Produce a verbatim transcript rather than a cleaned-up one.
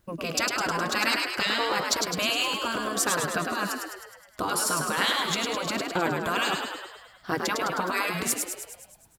बँकेच्या कर्मचाऱ्याक काम मातशें बेगीन कर म्हूण सांगतकच तो सगळ्यां हाजेर म्हजेर भांडटलो हाचें म्हाका वायट दिसता.